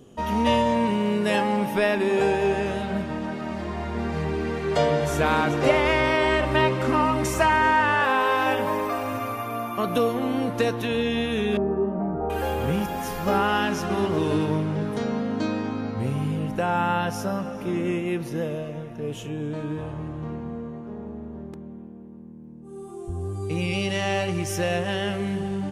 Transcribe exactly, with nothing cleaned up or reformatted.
Minden felől száz gyermek hangszár a dombtetőn. Mit vársz, bolond? Miért állsz a képzelt esőn? Én elhiszem,